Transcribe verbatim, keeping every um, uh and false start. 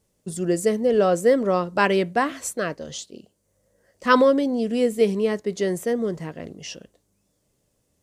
حضور ذهن لازم را برای بحث نداشتی. تمام نیروی ذهنیت به جنسن منتقل می شد.